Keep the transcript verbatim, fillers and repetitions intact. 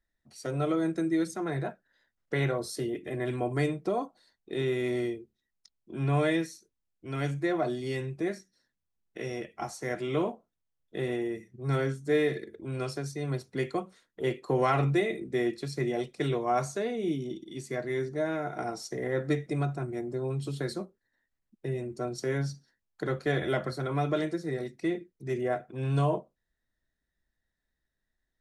Quizás no lo había entendido de esta manera, pero sí, en el momento eh, no es, no es de valientes eh, hacerlo, eh, no es de, no sé si me explico, eh, cobarde, de hecho sería el que lo hace y, y se arriesga a ser víctima también de un suceso. Entonces, creo que la persona más valiente sería el que diría no.